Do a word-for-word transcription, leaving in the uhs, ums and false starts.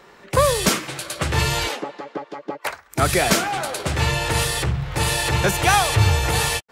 Okay. Let's go!